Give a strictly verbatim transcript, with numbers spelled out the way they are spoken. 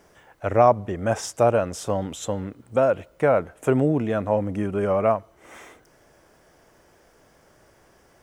rabbi, mästaren som, som verkar förmodligen ha med Gud att göra.